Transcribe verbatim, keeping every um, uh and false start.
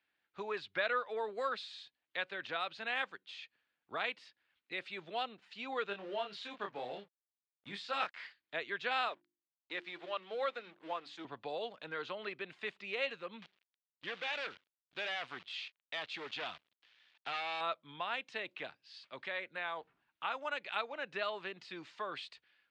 who is better or worse at their jobs than average, right? If you've won fewer than one Super Bowl, you suck at your job. If you've won more than one Super Bowl and there's only been fifty-eight of them, you're better than average at your job. Uh, my take, guys. Okay, now I want to I want to delve into first